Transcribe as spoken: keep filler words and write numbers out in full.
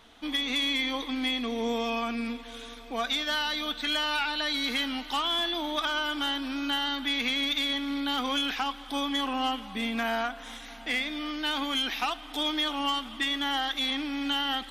به يؤمنون وإذا يتلى عليهم قالوا آمنا به إنه الحق من ربنا إنه الحق من ربنا إنا